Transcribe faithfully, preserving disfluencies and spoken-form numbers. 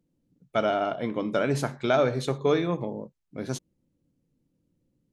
para encontrar esas claves, esos códigos o esas